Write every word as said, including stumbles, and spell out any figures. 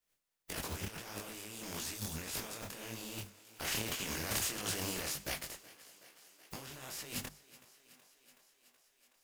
jako vyprávěl její muziku nesmazatelný a někým nadpřirozený respekt. Možná se jí